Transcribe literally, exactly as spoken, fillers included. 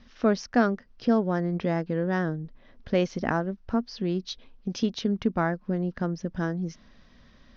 For skunk, kill one and drag it around. Place it out of pup's reach and teach him to bark when he comes upon his